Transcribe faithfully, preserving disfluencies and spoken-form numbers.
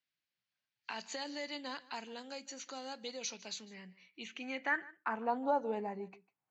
Atzealderena harlangaitzezkoa da bere osotasunean, izkinetan harlandua duelarik.